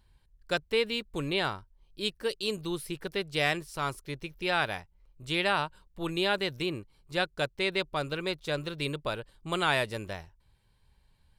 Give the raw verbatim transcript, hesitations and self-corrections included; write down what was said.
कत्ते दी पुन्नेआ इक हिंदू, सिक्ख ते जैन सांस्कृतिक तेहार ऐ जेह्‌ड़ा पुन्नेआ दे दिन जां कत्ते दे पंदरमें चंद्र दिन पर मनाया जंदा ऐ।